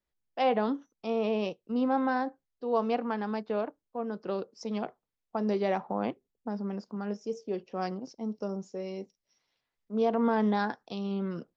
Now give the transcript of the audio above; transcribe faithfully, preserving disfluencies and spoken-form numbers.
Pero eh, mi mamá tuvo a mi hermana mayor con otro señor cuando ella era joven, más o menos como a los dieciocho años. Entonces, mi hermana em,